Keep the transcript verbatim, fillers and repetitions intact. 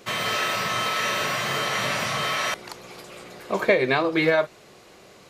Okay, now that we have